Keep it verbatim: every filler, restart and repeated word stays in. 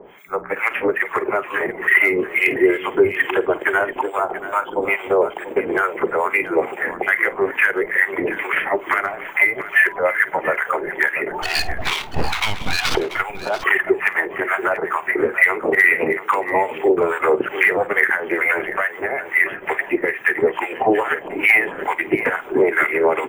lo que es mucho importante y desde el punto de vista internacional Cuba va asumiendo determinados protagonismos. Hay que aprovechar el discurso para que se trabaje por la reconciliación. Se pregunta que se menciona la reconciliación eh, como uno de los pilares de España y es política exterior con Cuba y es política de la Unión Europea.